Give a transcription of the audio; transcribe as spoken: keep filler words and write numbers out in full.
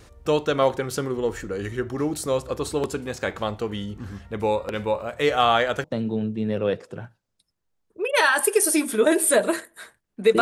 to téma, o kterém se mluvilo všude, že budoucnost, a to slovo, co dneska je kvantový, mm-hmm. nebo, nebo A I a tak. Tengo un dinero extra. Mira, así que sos influencer. De